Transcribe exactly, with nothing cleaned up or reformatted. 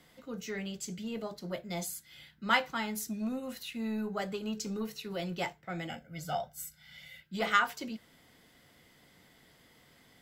journey to be able to witness my clients move through what they need to move through and get permanent results. You have to be